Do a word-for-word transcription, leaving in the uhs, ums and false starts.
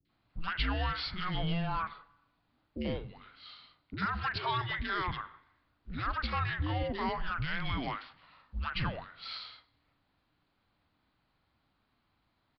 Rejoice in the Lord always. Every time we gather, every time you go about your daily life, rejoice.